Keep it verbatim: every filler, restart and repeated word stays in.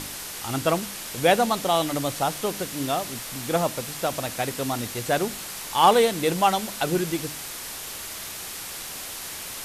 అనంతరం వేదమంత్రాల నడుమ శాస్త్రోక్తంగా విగ్రహ ప్రతిష్టాపన కార్యక్రమాన్ని చేశారు. ఆలయ నిర్మాణం అభివృద్ధికి